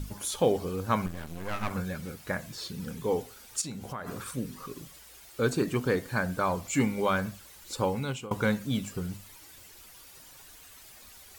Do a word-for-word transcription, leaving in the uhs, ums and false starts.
凑合他们两个，让他们两个感情能够尽快的复合。而且就可以看到俊湾从那时候跟义纯